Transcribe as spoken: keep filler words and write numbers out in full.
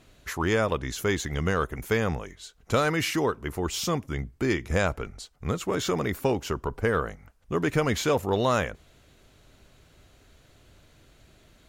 Realities facing American families. Time is short before something big happens, and that's why so many folks are preparing. They're becoming self-reliant.